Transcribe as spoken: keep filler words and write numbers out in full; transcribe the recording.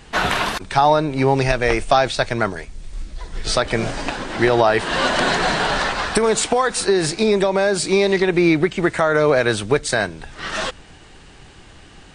Colin, you only have a five-second memory. Just like in real life. Doing sports is Ian Gomez. Ian, you're going to be Ricky Ricardo at his wit's end.